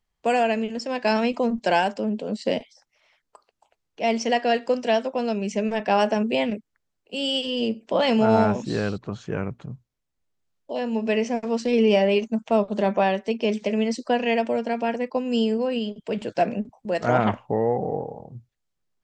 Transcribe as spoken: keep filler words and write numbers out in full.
Por ahora a mí no se me acaba mi contrato, entonces a él se le acaba el contrato cuando a mí se me acaba también. Y Ah, podemos, cierto, cierto. podemos ver esa posibilidad de irnos para otra parte, que él termine su carrera por otra parte conmigo y pues yo también voy a trabajar. Ajo.